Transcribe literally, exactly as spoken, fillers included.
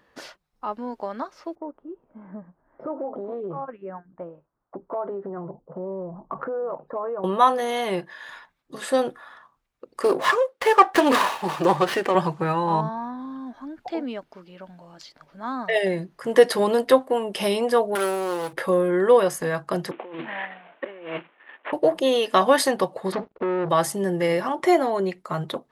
아무거나 소고기? 소고기, 국거리용. 네. 국거리 그냥 넣고. 아, 그 저희 엄마는 무슨 그 황태 같은 거 넣으시더라고요. 아, 황태 미역국 이런 거 하시는구나. 네. 근데 저는 조금 개인적으로 별로였어요. 약간 조금 네. 소고기가 훨씬 더 고소고 맛있는데 황태 넣으니까 좀